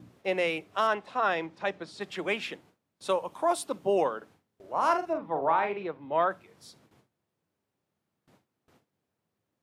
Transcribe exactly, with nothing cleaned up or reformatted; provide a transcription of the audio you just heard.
in a on-time type of situation. So across the board, a lot of the variety of markets